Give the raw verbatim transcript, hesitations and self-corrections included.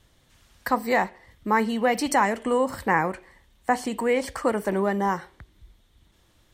Cofia, mae hi wedi dau o'r gloch nawr, felly gwell cwrdd â nhw yna.